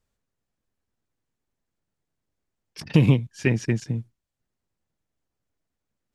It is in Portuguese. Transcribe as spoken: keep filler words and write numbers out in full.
Sim, sim, sim, sim.